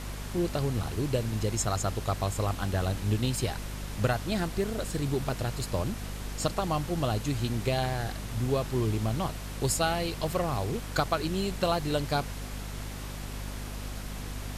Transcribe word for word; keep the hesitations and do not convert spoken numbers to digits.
sepuluh tahun lalu dan menjadi salah satu kapal selam andalan Indonesia. Beratnya hampir seribu empat ratus ton, serta mampu melaju hingga dua puluh lima knot. Usai overhaul, kapal ini telah dilengkapi